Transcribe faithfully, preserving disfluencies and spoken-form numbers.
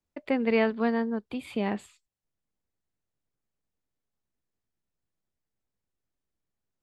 Tendrías buenas noticias.